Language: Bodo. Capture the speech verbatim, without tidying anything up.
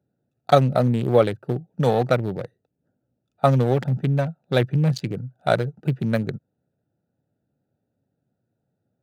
आं आंनि वालेटखौ न'आव गारबोबाय। आं न'आव थांफिनना लायफिननांसिगोन आरो फैफिननांगोन।